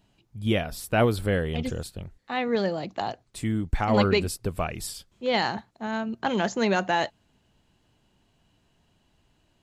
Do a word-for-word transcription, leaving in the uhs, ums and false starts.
Yes, that was very I interesting. Just, I really like that. To power like they, this device. Yeah. Um, I don't know, something about that.